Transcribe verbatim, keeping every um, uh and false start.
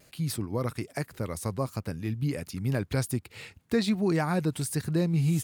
كيس الورق أكثر صداقة للبيئة من البلاستيك تجب إعادة استخدامه